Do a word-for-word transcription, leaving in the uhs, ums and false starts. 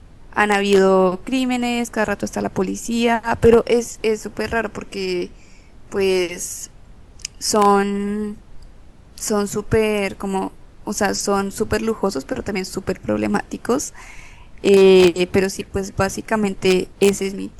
Han habido crímenes, cada rato está la policía, pero es es súper raro porque pues son son súper como, o sea, son súper lujosos, pero también súper problemáticos. Eh, pero sí, pues básicamente ese es mi